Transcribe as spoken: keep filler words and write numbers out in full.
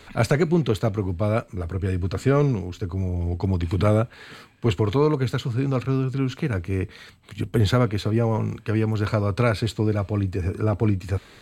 ¿Hasta qué punto está preocupada la propia Diputación, usted como, como diputada, pues por todo lo que está sucediendo alrededor del euskera? Que yo pensaba que, sabíamos, que habíamos dejado atrás esto de la, politi- la politización.